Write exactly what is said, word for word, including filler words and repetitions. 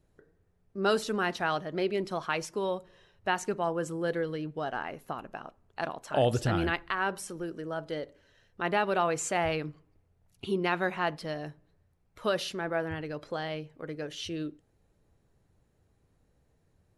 Most of my childhood, maybe until high school, basketball was literally what I thought about at all times. All the time. I mean, I absolutely loved it. My dad would always say he never had to push my brother and I to go play or to go shoot.